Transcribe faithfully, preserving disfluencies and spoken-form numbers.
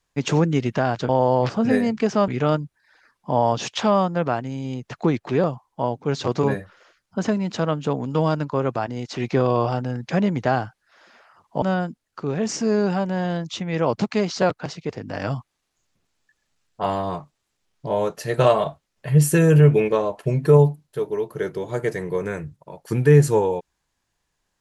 좋은 일이다. 어, 네, 선생님께서 이런 어, 추천을 많이 듣고 있고요. 어, 그래서 저도 네, 선생님처럼 좀 운동하는 거를 많이 즐겨하는 편입니다. 어는 그 헬스하는 취미를 어떻게 시작하시게 됐나요? 아, 어, 제가 헬스를 뭔가 본격적으로 그래도 하게 된 거는 어, 군대에서